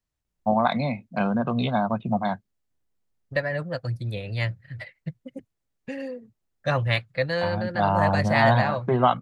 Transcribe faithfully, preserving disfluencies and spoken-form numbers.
Mùa lạnh ấy, ờ nên tôi nghĩ là con chim hồng hạc. Đáp án đúng là con chim nhạn nha. Cái hồng hạc cái nó À nó nó không có thể trời bay xa được ơi, đâu. suy luận